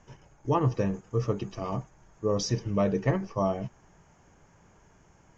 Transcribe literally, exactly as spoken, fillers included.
One of them, with a guitar, were sitting by the campfire.